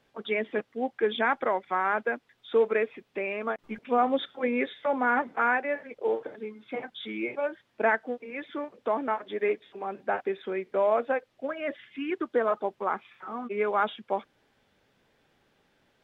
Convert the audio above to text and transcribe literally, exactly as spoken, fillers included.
audiência pública já aprovada sobre esse tema e vamos, com isso, tomar várias outras iniciativas para, com isso, tornar os direitos humanos da pessoa idosa conhecido pela população, e eu acho importante